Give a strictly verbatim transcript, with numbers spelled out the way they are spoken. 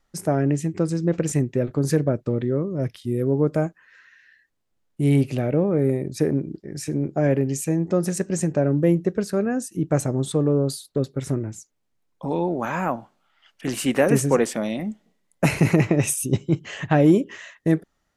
Estaba en ese entonces, me presenté al conservatorio aquí de Bogotá y claro, eh, se- se- a ver, en ese entonces se presentaron veinte personas y pasamos solo dos, dos personas. Oh, wow. Felicidades por Entonces, eso, ¿eh? sí, ahí